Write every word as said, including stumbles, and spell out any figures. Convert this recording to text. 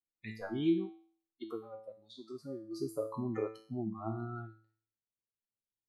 ella vino y pues la verdad nosotros habíamos estado como un rato como mal,